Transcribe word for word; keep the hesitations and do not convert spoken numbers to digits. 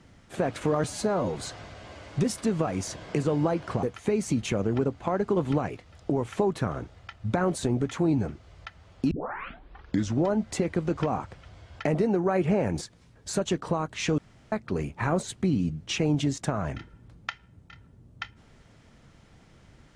effect for ourselves. This device is a light cloud that face each other with a particle of light, or photon, bouncing between them. Each is one tick of the clock, and in the right hands, such a clock shows exactly how speed changes time.